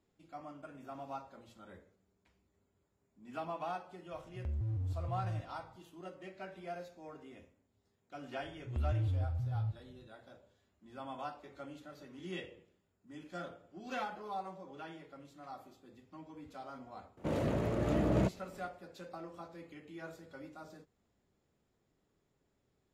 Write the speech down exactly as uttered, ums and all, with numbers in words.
कम अंदर निजामाबाद कमिश्नरेट, निजामाबाद के जो अखिलियत मुसलमान हैं, आपकी सूरत देखकर टीआरएस को वोट दिए। कल जाइए, गुजारिश है आपसे, आप जाइए, जाकर निजामाबाद के कमिश्नर से मिलिए, मिलकर पूरे ऑटो वालों को बुलाइए कमिश्नर ऑफिस पे, जितनों को भी चालान हुआ। कमिश्नर से आपके अच्छे ताल्लुकात है, केटीआर से, कविता से,